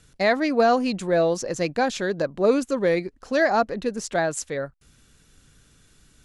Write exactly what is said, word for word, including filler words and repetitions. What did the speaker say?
Every well he drills is a gusher that blows the rig clear up into the stratosphere.